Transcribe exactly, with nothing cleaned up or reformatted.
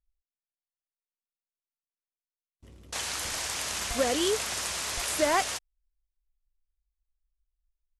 Ready, set,